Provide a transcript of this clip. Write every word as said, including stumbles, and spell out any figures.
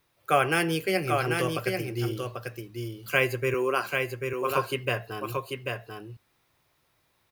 ก่อนหน้านี้ก็ยังเห็นทำตัวปกติดีใครจะไปรู้ล่ะใครจะไปรู้ว่าเขาคิดแบบนั้นว่าเขาคิดแบบนั้น